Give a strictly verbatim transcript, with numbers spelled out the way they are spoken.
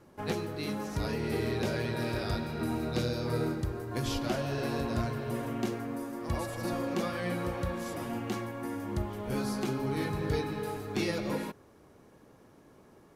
Nimm die Zeit eine andere Gestalt an. Auf zum neuen Ufer hörst du den Wind, wir auf